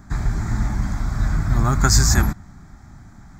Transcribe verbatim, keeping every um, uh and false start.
Valla kaset yap.